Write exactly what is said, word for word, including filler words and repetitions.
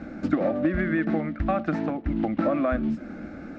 du auf w w w punkt artist token punkt online.